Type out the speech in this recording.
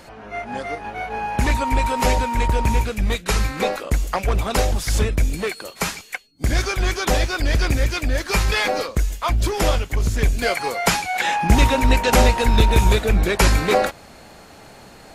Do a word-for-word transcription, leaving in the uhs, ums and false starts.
Nigga, nigga, nigga, nigga, nigga, nigga, nigga, nigga. I'm one hundred percent nigga. Nigga, nigga, nigga, nigga, nigga, nigga, nigga. I'm two hundred percent nigga. Nigga, nigga, nigga, nigga, nigga, nigga, nigga.